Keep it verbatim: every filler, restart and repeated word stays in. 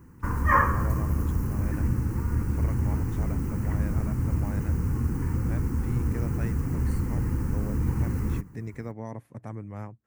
كده بعرف اتعامل معاهم.